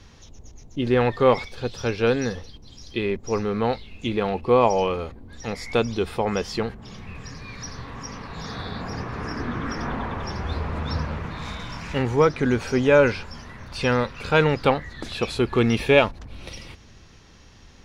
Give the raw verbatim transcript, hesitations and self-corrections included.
Il est encore très très jeune et pour le moment il est encore euh, en stade de formation. On voit que le feuillage tient très longtemps sur ce conifère.